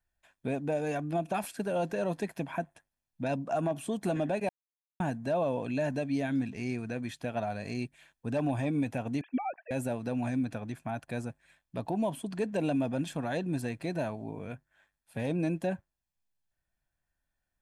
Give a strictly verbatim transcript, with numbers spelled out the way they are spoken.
ب... ب... يعني ما بتعرفش تقرا تقرا وتكتب حتى. ببقى مبسوط لما باجي أفهمها الدواء واقول لها ده بيعمل ايه وده بيشتغل على ايه، وده مهم تاخديه في ميعاد كذا وده مهم تاخديه في ميعاد كذا. بكون مبسوط جدا لما بنشر علم زي كده و... فاهمني انت؟